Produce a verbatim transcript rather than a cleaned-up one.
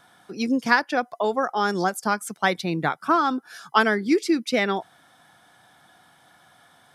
You can catch up over on lets talk supply chain dot com on our YouTube channel.